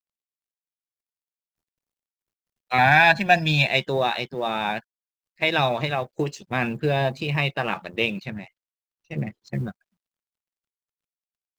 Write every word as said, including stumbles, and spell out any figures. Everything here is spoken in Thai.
อ่าที่มันมีไอตัวไอตัวให้เราให้เราพุชมันเพื่อที่ให้ตลับมันเด้งใช่ไหมใช่ไหมใช่ไหม